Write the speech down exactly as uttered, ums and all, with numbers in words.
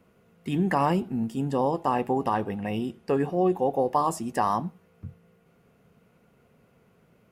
點解唔見咗大埔大榮里對開嗰個巴士站